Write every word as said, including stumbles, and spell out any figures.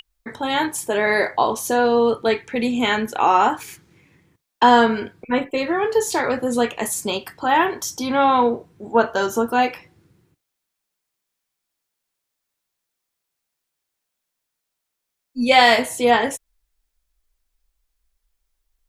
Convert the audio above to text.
plants that are also like pretty hands off. Um, my favorite one to start with is like a snake plant. Do you know what those look like? Yes, yes.